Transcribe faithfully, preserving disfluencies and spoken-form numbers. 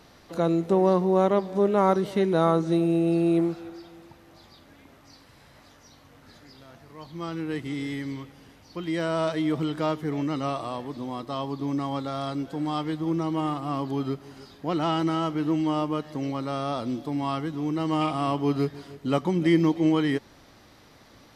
توكلت وهو رب العرش العظيم. بسم الله الرحمن الرحيم. قل يا أيها الكافرون لا أعبد ما تعبدون ولا أنتم عابدون ما أعبد ولا أنا عابد ما عبدتم ولا أنتم عابدون ما أعبد لكم دينكم ولي